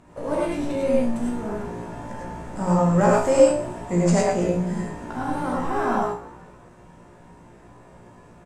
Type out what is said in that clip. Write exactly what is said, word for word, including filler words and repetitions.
What did you do in Antigua? Um, rafting and trekking. Oh, wow.